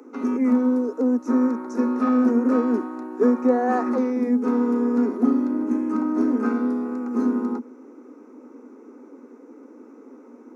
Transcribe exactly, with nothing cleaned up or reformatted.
うつつくる深いブ